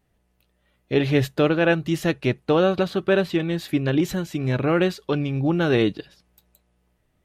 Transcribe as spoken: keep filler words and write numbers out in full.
El gestor garantiza que todas las operaciones finalizan sin errores o ninguna de ellas.